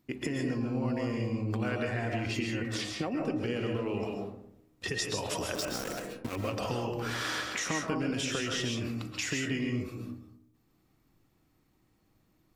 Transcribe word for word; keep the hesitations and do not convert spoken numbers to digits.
In the morning, glad to have you here. I went to bed a little pissed off last night about the whole Trump administration treating